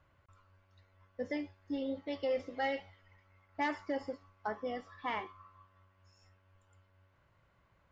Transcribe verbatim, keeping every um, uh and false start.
The sitting figure is wearing castuses on his hands.